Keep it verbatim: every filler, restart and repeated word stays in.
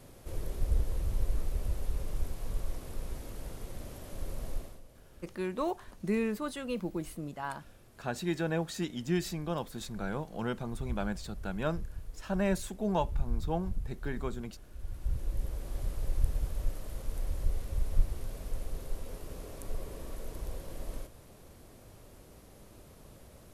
댓글도 늘 소중히 보고 있습니다. 가시기 전에 혹시 잊으신 건 없으신가요? 오늘 방송이 마음에 드셨다면 사내 수공업 방송 댓글 읽어주는 기...